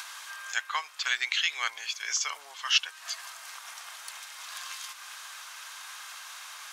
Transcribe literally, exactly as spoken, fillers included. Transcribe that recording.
Der kommt, Telly, den kriegen wir nicht. Der ist da irgendwo versteckt.